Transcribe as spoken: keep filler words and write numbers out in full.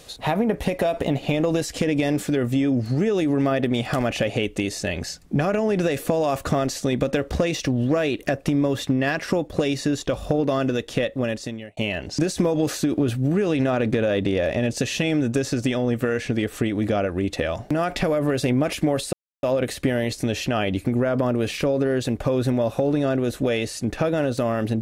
Having to pick up and handle this kit again for the review really reminded me how much I hate these things. Not only do they fall off constantly, but they're placed right at the most natural places to hold onto the kit when it's in your hands. This mobile suit was really not a good idea, and it's a shame that this is the only version of the Efreet we got at retail. Noct, however, is a much more solid experience than the Schneid. You can grab onto his shoulders and pose him while holding onto his waist and tug on his arms and